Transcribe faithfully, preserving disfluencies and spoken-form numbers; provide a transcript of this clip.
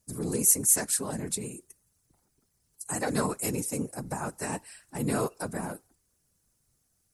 releasing sexual energy. I don't know anything about that. I know about